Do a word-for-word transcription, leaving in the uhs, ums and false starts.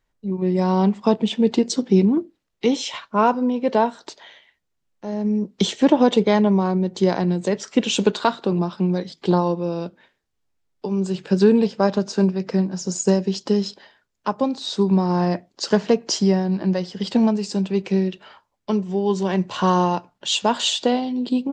Julian, freut mich mit dir zu reden. Ich habe mir gedacht, ähm, ich würde heute gerne mal mit dir eine selbstkritische Betrachtung machen, weil ich glaube, um sich persönlich weiterzuentwickeln, ist es sehr wichtig, ab und zu mal zu reflektieren, in welche Richtung man sich so entwickelt und wo so ein paar Schwachstellen liegen.